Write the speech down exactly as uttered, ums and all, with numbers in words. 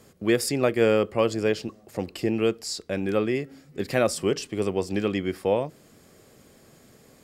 We have seen like a prioritization from Kindred and Nidalee. It kind of switched because it was Nidalee before.